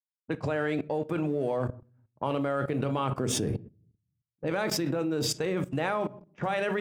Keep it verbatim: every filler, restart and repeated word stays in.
declaring open war on American democracy. They've actually done this. They have now tried everything.